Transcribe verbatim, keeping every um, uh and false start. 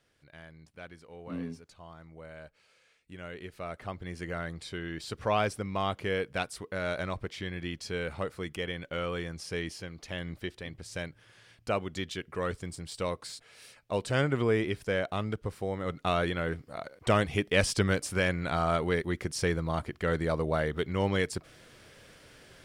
And that is always mm. a time where, you know, if uh, companies are going to surprise the market, that's uh, an opportunity to hopefully get in early and see some ten, fifteen percent double-digit growth in some stocks. Alternatively, if they're underperforming, uh, you know, uh, don't hit estimates, then uh, we, we could see the market go the other way. But normally it's a